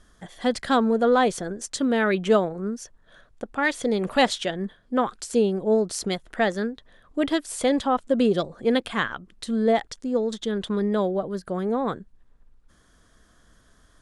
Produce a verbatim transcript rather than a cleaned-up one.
had come with a license to marry Jones, the parson in question, not seeing old Smith present, would have sent off the beadle in a cab to let the old gentleman know what was going on.